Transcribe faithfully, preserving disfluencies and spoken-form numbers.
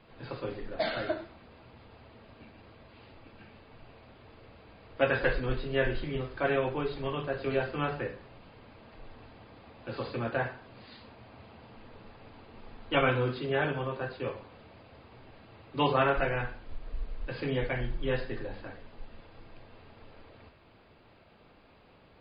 注いでください。私たちのうちにある日々の疲れを覚えし者たちを休ませ、そしてまた病のうちにある者たちをどうぞあなたが速やかに癒してください。